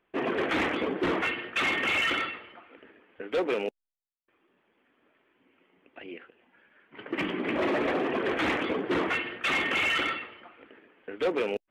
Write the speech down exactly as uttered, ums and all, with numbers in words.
С добрым утро. Поехали. С добрым утро.